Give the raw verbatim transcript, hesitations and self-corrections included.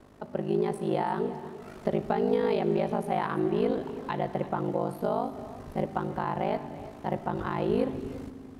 Perginya siang, teripangnya yang biasa saya ambil ada teripang goso, teripang karet, teripang air,